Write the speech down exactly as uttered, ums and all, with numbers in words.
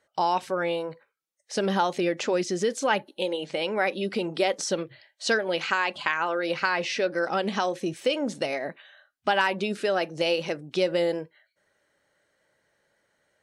offering some healthier choices. It's like anything, right? You can get some certainly high calorie, high sugar, unhealthy things there, but I do feel like they have given